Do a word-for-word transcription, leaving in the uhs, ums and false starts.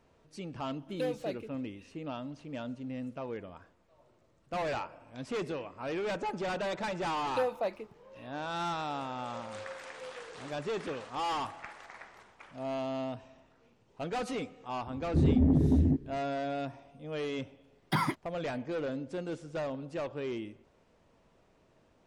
敬堂第一次的婚礼，新郎新娘今天到位了吗？到位了，感谢主，好，如果站起来，大家看一下啊。呀，感谢主啊，呃，很高兴啊，很高兴，呃，因为他们两个人真的是在我们教会